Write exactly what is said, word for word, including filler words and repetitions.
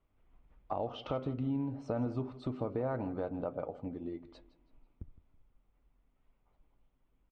Auch Strategien, seine Sucht zu verbergen, werden dabei offengelegt.